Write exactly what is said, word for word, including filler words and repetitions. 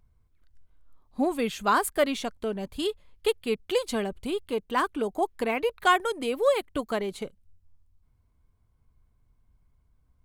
હું વિશ્વાસ કરી શકતો નથી કે કેટલી ઝડપથી કેટલાક લોકો ક્રેડિટ કાર્ડનું દેવું એકઠું કરે છે.